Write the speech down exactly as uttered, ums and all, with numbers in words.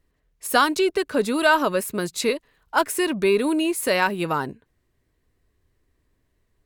سانچی تہٕ کھجوراہوَس منٛز چھِ اکثر بیرونی سیاح یِوان۔